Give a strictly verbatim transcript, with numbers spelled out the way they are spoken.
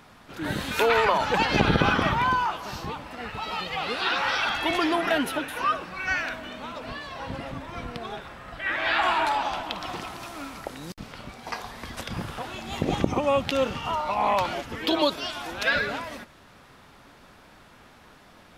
多了。Kom maar Lorenz, goed. Go Wouter. Oh, domme.